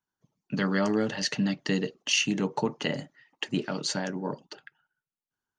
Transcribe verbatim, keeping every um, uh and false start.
The railroad has connected Chillicothe to the outside world.